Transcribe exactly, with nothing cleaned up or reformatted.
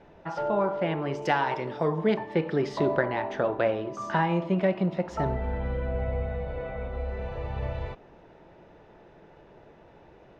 As four families died in horrifically supernatural ways, I think I can fix him.